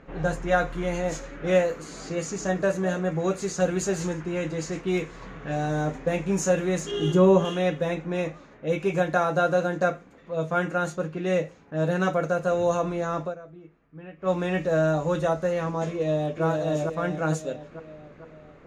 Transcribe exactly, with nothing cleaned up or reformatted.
दस्तयाब किए हैं। ये सीएससी सेंटर्स में हमें बहुत सी सर्विसेज मिलती है, जैसे कि बैंकिंग सर्विस, जो हमें बैंक में एक एक घंटा आधा आधा घंटा फंड ट्रांसफ़र के लिए रहना पड़ता था, वो हम यहाँ पर अभी मिनट टू मिनट हो जाता है हमारी फंड ट्रांसफ़र।